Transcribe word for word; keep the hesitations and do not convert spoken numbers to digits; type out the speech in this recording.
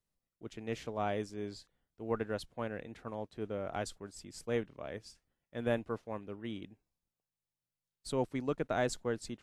which initializes the word address pointer internal to the I squared C slave device, and then perform the read. So if we look at the I squared C